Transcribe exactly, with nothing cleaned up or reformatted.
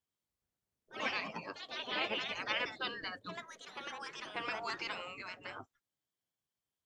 फिर मैं हुई थी रहूंगी वरना